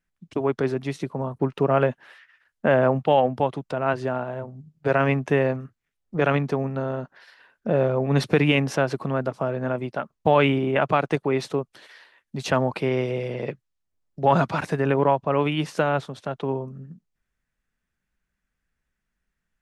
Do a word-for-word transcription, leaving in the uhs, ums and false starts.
se vuoi paesaggistico ma culturale, eh, un po', un po' tutta l'Asia è un- veramente, veramente un, eh, un'esperienza, secondo me, da fare nella vita. Poi, a parte questo, diciamo che buona parte dell'Europa l'ho vista, sono stato